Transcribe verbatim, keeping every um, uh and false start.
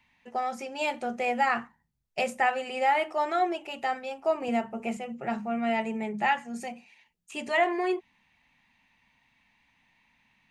El conocimiento te da estabilidad económica y también comida, porque esa es la forma de alimentarse. Entonces, si tú eres muy